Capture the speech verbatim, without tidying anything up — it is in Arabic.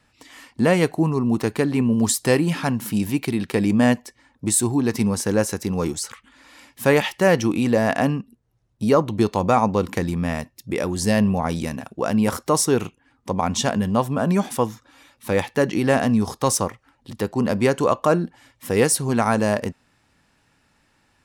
لا يكون المتكلم مستريحا في ذكر الكلمات بسهولة وسلاسة ويسر، فيحتاج إلى أن يضبط بعض الكلمات بأوزان معينة، وأن يختصر. طبعا شأن النظم أن يحفظ، فيحتاج إلى أن يختصر لتكون أبياته أقل، فيسهل على